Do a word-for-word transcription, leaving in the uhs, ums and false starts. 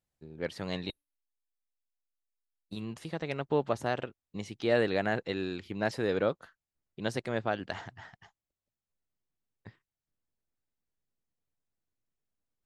versión en línea. Y fíjate que no puedo pasar ni siquiera del gana- el gimnasio de Brock y no sé qué me falta.